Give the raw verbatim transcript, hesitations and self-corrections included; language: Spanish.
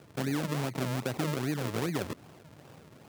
mediante la transmutación de bienes de ellas.